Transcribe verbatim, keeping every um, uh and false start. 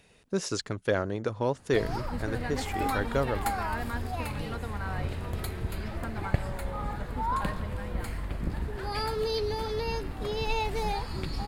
This is confounding the whole theory and the history of our government.